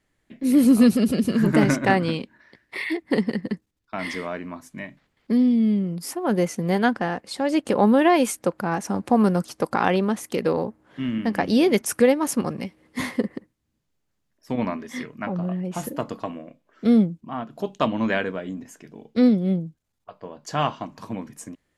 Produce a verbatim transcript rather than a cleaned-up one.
確かに。感じはありますね。うん、そうですね。なんか正直オムライスとか、そのポムの木とかありますけど、うんうんなんか家でうん。作れますもんね。そうなんですよ。なんオムライス。かパスタとかも、うん、まあ凝ったものであればいいんですけど、うん、うん。あとはチャーハンとかも別に。